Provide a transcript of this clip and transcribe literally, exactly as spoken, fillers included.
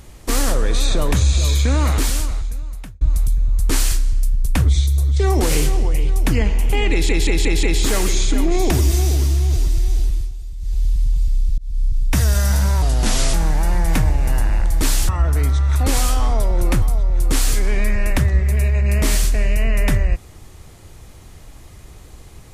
Barry's so sharp. Stewie, your head is, is, is, is, is so smooth.